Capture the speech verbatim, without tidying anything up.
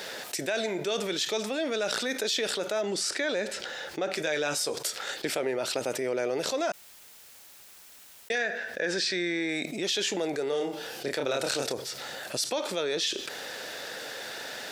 תדע למדוד ולשקול דברים ולהחליט איזושהי החלטה מושכלת מה כדאי לעשות. לפעמים ההחלטה תהיה אולי לא נכונה. איזושהי, יש איזשהו מנגנון לקבלת החלטות. אז פה כבר יש